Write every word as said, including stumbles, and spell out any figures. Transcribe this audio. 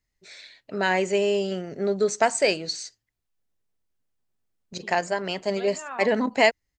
Mas em no dos passeios. De casamento, aniversário, eu Legal. não pego